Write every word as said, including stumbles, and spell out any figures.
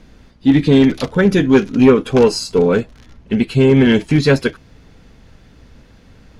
He became acquainted with Leo Tolstoy and became an enthusiastic